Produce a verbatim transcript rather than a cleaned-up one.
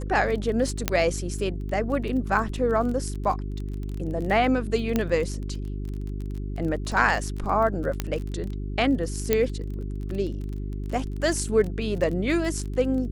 Parridge and Mister Gracie said they would invite her on the spot in the name of the university, and Matthias Pardon reflected and asserted with glee that this would be the newest thing